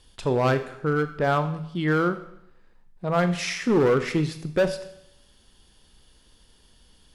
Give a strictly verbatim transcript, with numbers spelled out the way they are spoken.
to like her down here, and I'm sure she's the best